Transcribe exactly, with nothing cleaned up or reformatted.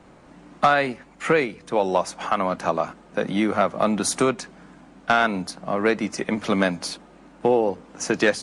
I pray to Allah subhanahu wa ta'ala that you have understood and are ready to implement all the suggestions